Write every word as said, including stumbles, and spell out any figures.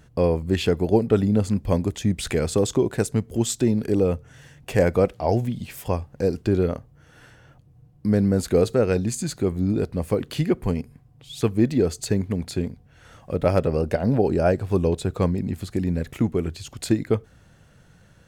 Og hvis jeg går rundt og ligner sådan en punker-type, skal jeg så også gå og kaste med brosten, eller kan jeg godt afvige fra alt det der? Men man skal også være realistisk og vide, at når folk kigger på en, så vil de også tænke nogle ting. Og der har der været gange, hvor jeg ikke har fået lov til at komme ind i forskellige natklubber eller diskoteker.